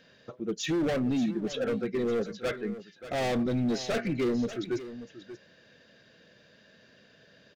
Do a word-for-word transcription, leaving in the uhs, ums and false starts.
with a two one lead, which I don't think anyone was expecting. Um, and in the second game, which was this